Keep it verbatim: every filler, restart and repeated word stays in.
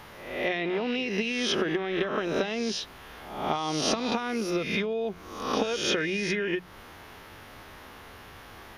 and you'll need these for doing different things. Um, sometimes the fuel clips are easier to